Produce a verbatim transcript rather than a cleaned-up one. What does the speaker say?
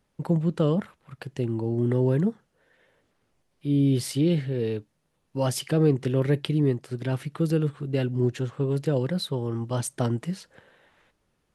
un computador, porque tengo uno bueno. Y sí, eh, básicamente los requerimientos gráficos de los, ju- de al- muchos juegos de ahora son bastantes.